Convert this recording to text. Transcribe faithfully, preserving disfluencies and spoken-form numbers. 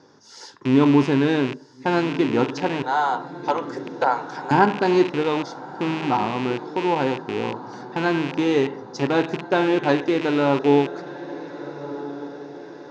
분명 모세는 하나님께 몇 차례나 바로 그 땅, 가나안 땅에 들어가고 싶은 마음을 토로하였고요. 하나님께 제발 그 땅을 밟게 해달라고